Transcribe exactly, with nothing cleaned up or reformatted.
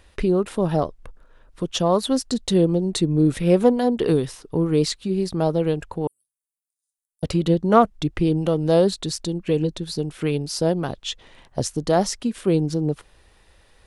appealed for help, for Charles was determined to move heaven and earth or rescue his mother and Cora. But he did not depend on those distant relatives and friends so much as the dusky friends in the